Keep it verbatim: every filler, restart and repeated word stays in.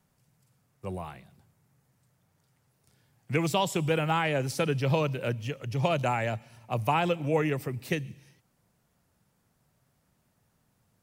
the lion. There was also Benaiah, the son of Jehoiada, a violent warrior from Kid.